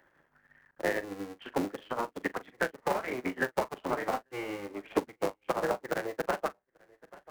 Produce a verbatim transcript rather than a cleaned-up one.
Eh, siccome che sono tutti pacificati fuori, i vigili del fuoco sono arrivati subito, sono arrivati veramente presto.